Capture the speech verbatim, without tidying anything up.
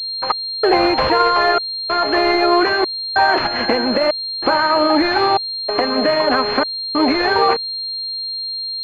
And then I found you, and then I found you.